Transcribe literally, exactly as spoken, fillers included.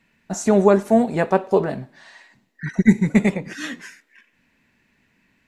Ah, si on voit le fond, il n'y a pas de problème.